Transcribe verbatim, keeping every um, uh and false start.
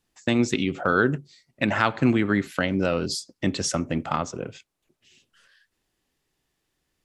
things that you've heard, and how can we reframe those into something positive?